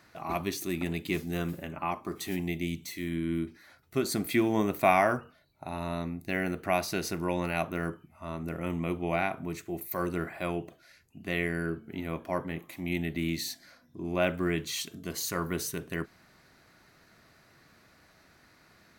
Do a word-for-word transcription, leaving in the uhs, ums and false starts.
obviously going to give them an opportunity to put some fuel on the fire. Um, they're in the process of rolling out their um, their own mobile app, which will further help their you know apartment communities leverage the service that they're